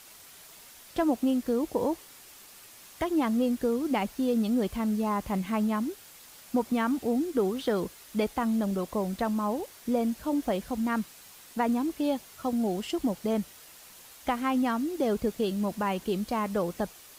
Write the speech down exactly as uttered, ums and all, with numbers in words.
Trong một nghiên cứu của Úc, các nhà nghiên cứu đã chia những người tham gia thành hai nhóm. Một nhóm uống đủ rượu để tăng nồng độ cồn trong máu lên không phẩy không năm và nhóm kia không ngủ suốt một đêm. Cả hai nhóm đều thực hiện một bài kiểm tra độ tập